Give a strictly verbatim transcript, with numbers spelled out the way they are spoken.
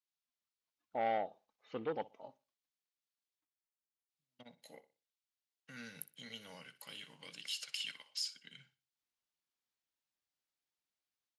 ああ、それどうだった？なんか、うん、意味のある会話ができた気がする。